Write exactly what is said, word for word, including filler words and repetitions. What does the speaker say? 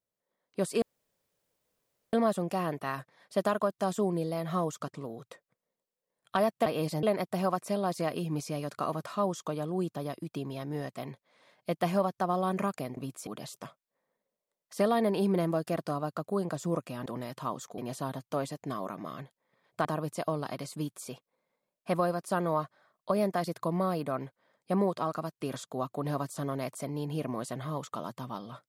Jos ilmaisun kääntää, se tarkoittaa suunnilleen hauskat luut. Ajattele ei sen, että he ovat sellaisia ihmisiä, jotka ovat hauskoja luita ja ytimiä myöten, että he ovat tavallaan rakenvitsiudesta. Sellainen ihminen voi kertoa vaikka kuinka surkeantuneet hauskuun ja saada toiset nauramaan. Tai tarvitse olla edes vitsi. He voivat sanoa, ojentaisitko maidon, ja muut alkavat tirskua, kun he ovat sanoneet sen niin hirmuisen hauskalla tavalla.